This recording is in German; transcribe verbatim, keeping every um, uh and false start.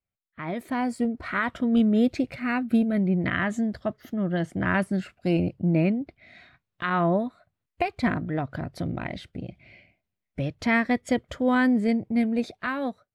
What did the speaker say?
Alpha-Sympathomimetika, wie man die Nasentropfen oder das Nasenspray nennt, auch Beta-Blocker zum Beispiel. Beta-Rezeptoren sind nämlich auch